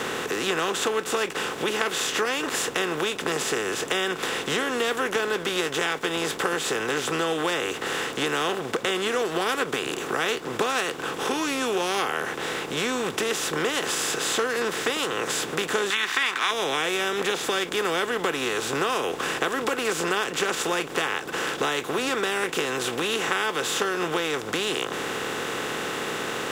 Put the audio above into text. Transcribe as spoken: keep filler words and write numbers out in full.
You know, so it's like we have strengths and weaknesses, and you're never going to be a Japanese person. There's no way, you know, and you don't want to be, right? But who you are, you dismiss certain things because you think, oh, I am just like, you know, everybody is. No, everybody is not just like that. Like, we Americans, we have a certain way of being.